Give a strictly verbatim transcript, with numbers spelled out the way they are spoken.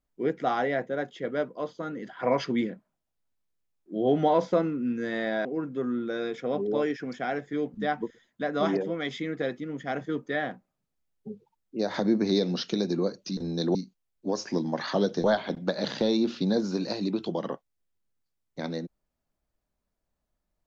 ويطلع عليها ثلاث شباب اصلا يتحرشوا بيها، وهم اصلا نقول دول شباب طايش ومش عارف ايه وبتاع، لا ده واحد فيهم عشرين وثلاثين ومش عارف ايه وبتاع. يا حبيبي هي المشكله دلوقتي ان الولي وصل لمرحله واحد بقى خايف ينزل اهل بيته بره. يعني